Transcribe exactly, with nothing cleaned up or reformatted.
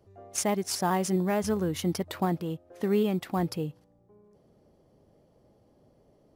Set its size and resolution to twenty-three and twenty.